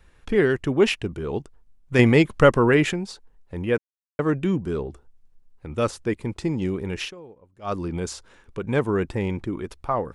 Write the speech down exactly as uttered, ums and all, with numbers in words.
appear to wish to build. They make preparations, and yet never do build, and thus they continue in a show of godliness, but never attain to its power.